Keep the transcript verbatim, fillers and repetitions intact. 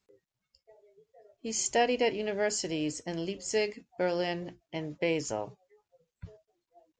He studied at universities in Leipzig, Berlin and Basel.